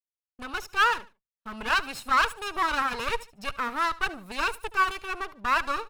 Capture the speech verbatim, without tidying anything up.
नमस्कार, हमरा विश्वास नहि भ रहल अछि जे अहाँ अपन व्यस्त कार्यक्रमक बादो